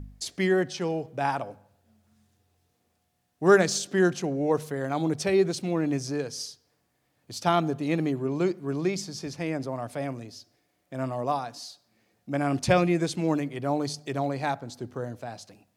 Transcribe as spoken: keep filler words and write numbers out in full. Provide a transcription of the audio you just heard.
spiritual battle. We're in a spiritual warfare, and I'm going to tell you this morning is this. It's time that the enemy rele- releases his hands on our families and on our lives. Man, I'm telling you this morning, it only, it only happens through prayer and fasting.